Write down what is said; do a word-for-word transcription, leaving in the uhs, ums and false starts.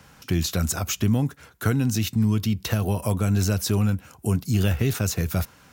Stillstandsabstimmung können sich nur die Terrororganisationen und ihre Helfershelfer